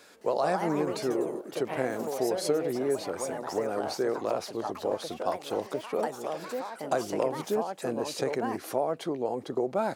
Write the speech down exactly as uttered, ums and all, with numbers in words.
Well, I haven't been to Japan for thirty years, I think. When I was there last with the Boston Pops Orchestra, I loved it, and I loved it, and it's taken me far too long to go back.